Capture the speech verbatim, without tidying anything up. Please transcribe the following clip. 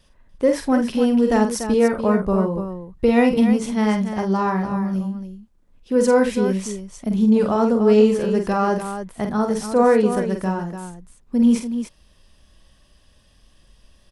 This one came without spear or bow, bearing in his hand a lyre only. He was Orpheus, and he knew all the ways of the gods and all the stories of the gods. When he